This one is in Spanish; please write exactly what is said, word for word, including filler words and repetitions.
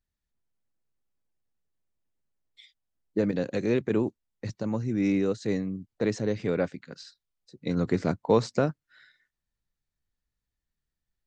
Ya mira, acá en el Perú estamos divididos en tres áreas geográficas, ¿sí? En lo que es la costa,